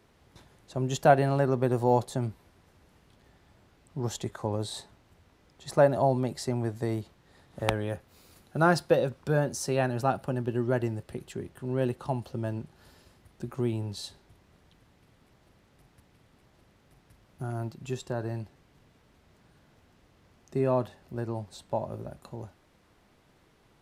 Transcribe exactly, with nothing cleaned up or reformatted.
So I'm just adding a little bit of autumn rusty colours, just letting it all mix in with the area. A nice bit of burnt sienna is like putting a bit of red in the picture. It can really complement the greens. And just adding the odd little spot of that colour.